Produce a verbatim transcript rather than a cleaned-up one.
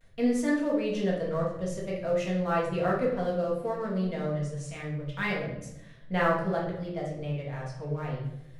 In the central region of the North Pacific Ocean lies the archipelago formerly known as the Sandwich Islands, now collectively designated as Hawaii.